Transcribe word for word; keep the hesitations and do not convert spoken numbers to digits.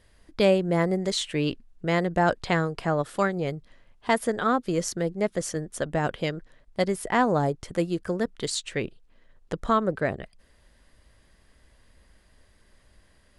Day man in the street, man about town Californian, has an obvious magnificence about him that is allied to the eucalyptus tree, the pomegranate,